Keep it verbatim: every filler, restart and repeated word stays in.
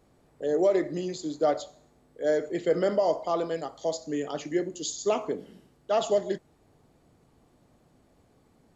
Uh, what it means is that uh, if a member of parliament accosts me, I should be able to slap him. That's what